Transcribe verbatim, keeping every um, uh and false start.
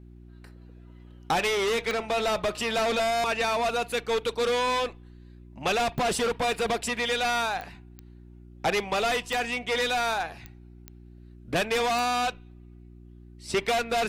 आणि एक नंबरला बक्षीस लावलं. माझ्या आवाजाचं कौतुक करून मला पाचशे रुपयाचं बक्षीस दिलेलं आहे आणि मलाही चार्जिंग केलेलं आहे. धन्यवाद सिकंदर